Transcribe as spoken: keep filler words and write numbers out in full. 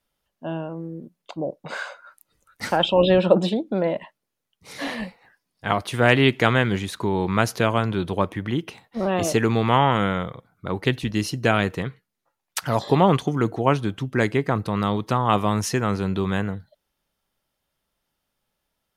Euh, bon, ça a changé aujourd'hui, mais... Alors, tu vas aller quand même jusqu'au Master un de droit public, ouais. Et c'est le moment euh, bah, auquel tu décides d'arrêter. Alors, comment on trouve le courage de tout plaquer quand on a autant avancé dans un domaine ?